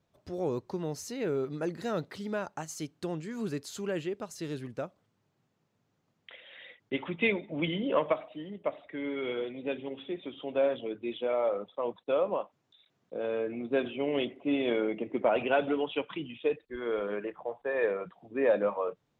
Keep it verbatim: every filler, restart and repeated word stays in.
Pour euh, commencer, euh, malgré un climat assez tendu, vous êtes soulagé par ces résultats? Écoutez, oui, en partie, parce que euh, nous avions fait ce sondage déjà euh, fin octobre. Euh, nous avions été euh, quelque part agréablement surpris du fait que euh, les Français euh, trouvaient à leur